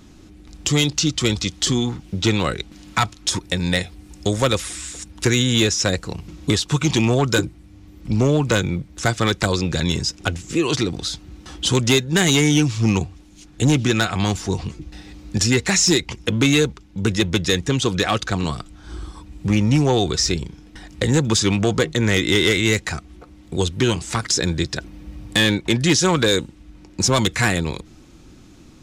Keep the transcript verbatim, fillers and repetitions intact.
twenty twenty-two January up to Ene, over the f- three-year cycle, we've spoken to more than more than five hundred thousand Ghanaians at various levels. So the na yen huno enye bi na amanfo hu. The kase ebeye beje beje in terms of the outcome no, we knew what we were saying. Enye bosrimbo be na yeka was based on facts and data. And indeed some of the some of the kind no